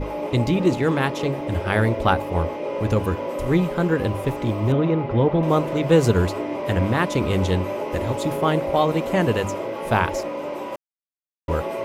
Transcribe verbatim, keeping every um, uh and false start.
Indeed is your matching and hiring platform with over three hundred fifty million global monthly visitors and a matching engine that helps you find quality candidates fast.